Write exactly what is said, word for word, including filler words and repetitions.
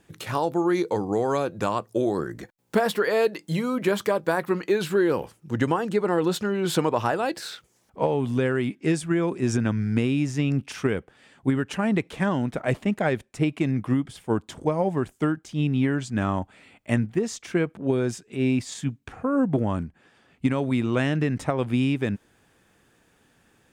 calvary aurora dot org. Pastor Ed, you just got back from Israel. Would you mind giving our listeners some of the highlights? Oh, Larry, Israel is an amazing trip. We were trying to count. I think I've taken groups for twelve or thirteen years now, and this trip was a superb one. You know, we land in Tel Aviv, and